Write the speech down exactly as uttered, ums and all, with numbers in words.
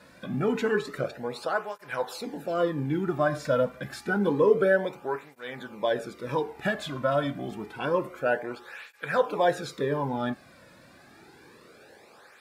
No charge to customers, Sidewalk can help simplify new device setup, extend the low bandwidth working range of devices to help pets or valuables with tiled trackers, and help devices stay online.